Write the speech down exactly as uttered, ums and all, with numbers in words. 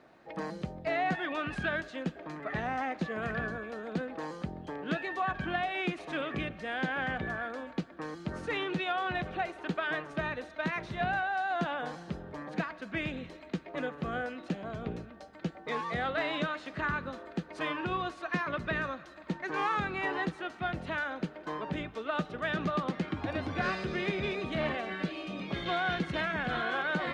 Everyone's searching for action, looking for a place to get down. Seems the only place to find satisfaction has got to be in a fun town. In L A or Chicago, Saint Louis or Alabama, as long as it's a fun town where people love to ramble. And it's got to be, yeah, fun town.